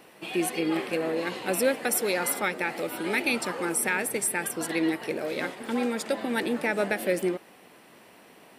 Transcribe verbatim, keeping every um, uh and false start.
tíz gramnyi kilója. A zöld szója az fajtától függ, megint csak van száz és százhúsz gramnyi kilója. Ami most topon van, inkább a befőzni.